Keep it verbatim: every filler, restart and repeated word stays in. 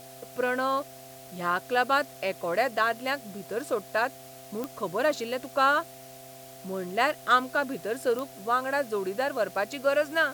प्रणव, ह्या क्लबांत एकोड्या दादल्यांक भितर सोडटात म्हूण खबर आशिल्लें तुका? म्हणल्यार आमकां भितर सरूंक वांगडा जोडीदार व्हरपाची गरज ना.